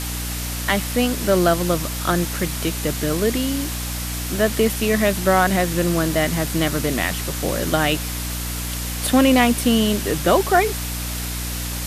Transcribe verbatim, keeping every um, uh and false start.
I think the level of unpredictability that this year has brought has been one that has never been matched before. Like twenty nineteen, though crazy,